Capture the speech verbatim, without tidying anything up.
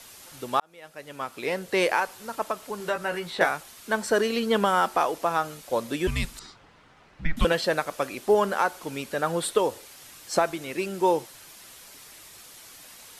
Dumami ang kanyang mga kliyente at nakapagpundar na rin siya ng sarili niya mga paupahang condo units. Dito na siya nakapag-ipon at kumita ng husto. Sabi ni Ringo,